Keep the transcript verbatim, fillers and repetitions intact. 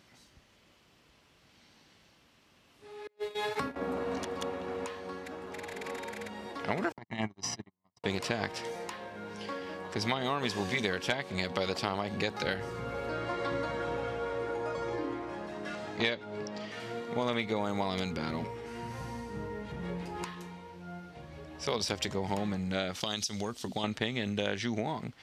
I wonder if I can enter the city once being attacked. Because my armies will be there attacking it by the time I can get there. Yep. Well, let me go in while I'm in battle. So I'll just have to go home and uh, find some work for Guanping and uh, Zhu Huang.